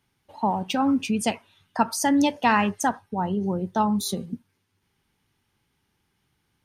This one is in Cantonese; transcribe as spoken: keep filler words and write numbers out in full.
何莊主席及新一屆執委會當選